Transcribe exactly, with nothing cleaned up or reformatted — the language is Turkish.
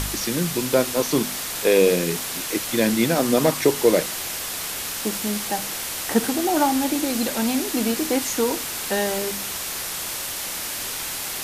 kitlesinin bundan nasıl e, etkilendiğini anlamak çok kolay. Kesinlikle. Katılım oranları ile ilgili önemli bir veri de şu, e,